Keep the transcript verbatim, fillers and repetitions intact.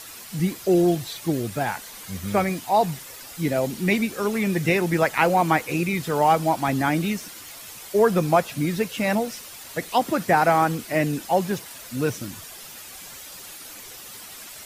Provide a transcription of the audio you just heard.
the old school back. Mm-hmm. So, I mean, I'll, you know, maybe early in the day it'll be like, I want my eighties or I want my nineties or the Much Music channels. Like, I'll put that on and I'll just listen.